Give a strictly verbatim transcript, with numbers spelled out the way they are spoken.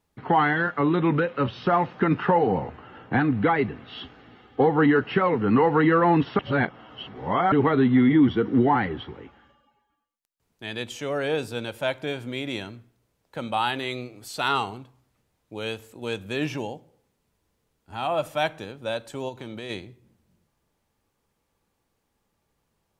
Require a little bit of self-control and guidance over your children, over your own success, whether you use it wisely. And it sure is an effective medium, combining sound with, with visual. How effective that tool can be.